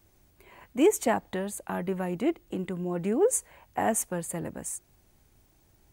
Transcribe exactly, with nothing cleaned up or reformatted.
These chapters are divided into modules as per syllabus.